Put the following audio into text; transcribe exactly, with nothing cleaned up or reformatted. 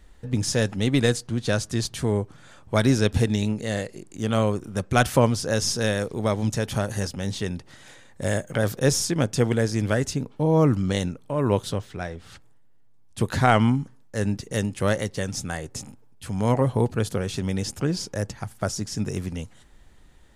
That being said, maybe let's do justice to what is happening. Uh, you know, the platforms, as uh, Ubaba Mthethwa has mentioned. Uh, Rev S C Mathebula is inviting all men, all walks of life, to come and enjoy a Gents' Night tomorrow. Hope Restoration Ministries at half past six in the evening.